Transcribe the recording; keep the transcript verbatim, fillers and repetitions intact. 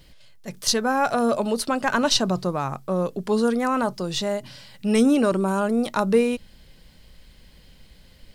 Tak třeba uh, ombudsmanka Anna Šabatová uh, upozornila na to, že není normální, aby